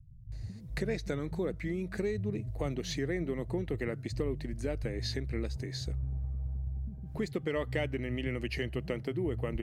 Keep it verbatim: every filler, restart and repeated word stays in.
che restano ancora più increduli quando si rendono conto che la pistola utilizzata è sempre la stessa. Questo però accadde nel millenovecentottantadue, quando